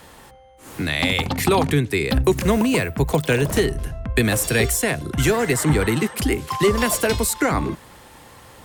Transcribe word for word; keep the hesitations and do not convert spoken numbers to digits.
Nej, klart du inte är. Uppnå mer på kortare tid. Bemästra Excel. Gör det som gör dig lycklig. Bli en mästare på Scrum.